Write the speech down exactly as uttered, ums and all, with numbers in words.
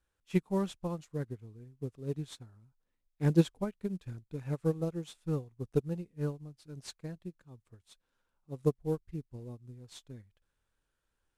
She corresponds regularly with Lady Sarah, and is quite content to have her letters filled with the many ailments and scanty comforts of the poor people on the estate.